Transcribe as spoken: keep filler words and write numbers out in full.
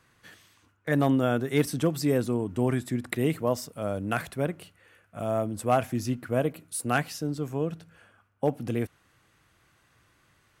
En dan uh, de eerste jobs die hij zo doorgestuurd kreeg, was uh, nachtwerk, uh, zwaar fysiek werk, 's nachts enzovoort, op de leeftijd.